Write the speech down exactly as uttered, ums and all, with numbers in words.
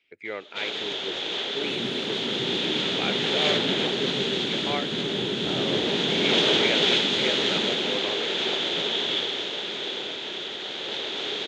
If you're on iTunes listening, please leave us five stars, your heart. Um, we got to get together, not much going on there.